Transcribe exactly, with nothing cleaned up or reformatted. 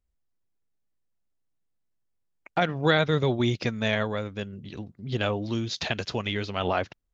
I'd rather the week in there rather than you you know lose ten to twenty years of my life